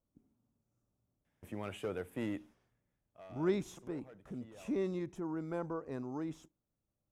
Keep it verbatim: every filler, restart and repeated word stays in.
If you want to show their feet, uh, re-speak. Continue to remember and re-speak.